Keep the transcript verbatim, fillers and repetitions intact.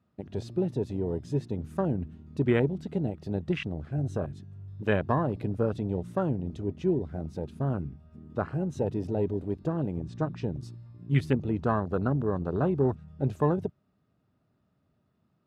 Connect a splitter to your existing phone to be able to connect an additional handset, thereby converting your phone into a dual handset phone. The handset is labeled with dialing instructions. You simply dial the number on the label and follow the